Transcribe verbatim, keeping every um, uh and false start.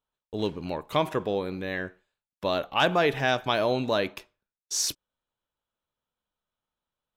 a little bit more comfortable in there. But I might have my own like